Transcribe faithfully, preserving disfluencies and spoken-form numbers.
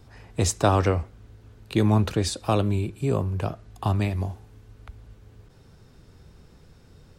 estaĵo, kiu montris al mi iom da amemo.